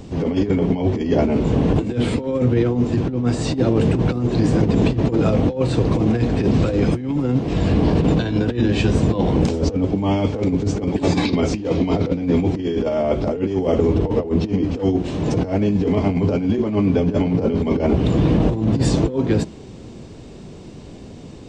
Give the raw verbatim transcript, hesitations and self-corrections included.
Therefore, beyond diplomacy, our two countries and the people are also connected by human and religious bonds. On this August